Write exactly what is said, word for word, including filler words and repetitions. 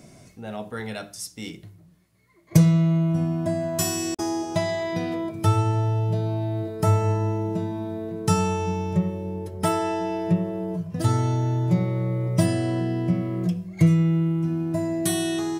and then I'll bring it up to speed.